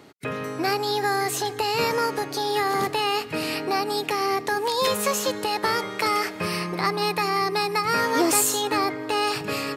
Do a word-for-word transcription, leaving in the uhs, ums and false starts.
何をしても不器用で、何かとミスしてばっか。ダメダメな私だって